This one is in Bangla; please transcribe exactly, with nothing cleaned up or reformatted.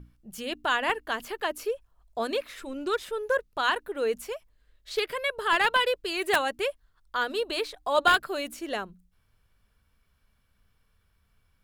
যে পাড়ার কাছাকাছি অনেক সুন্দর সুন্দর পার্ক রয়েছে সেখানে ভাড়া বাড়ি পেয়ে যাওয়াতে আমি বেশ অবাক হয়েছিলাম।